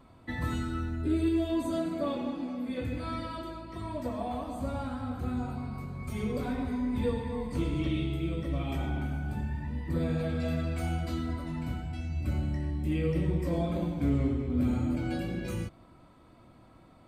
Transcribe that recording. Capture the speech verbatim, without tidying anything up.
Yêu dân tộc Việt Nam màu đỏ da vàng, yêu anh yêu chị yêu bà mẹ, yêu con đường làng.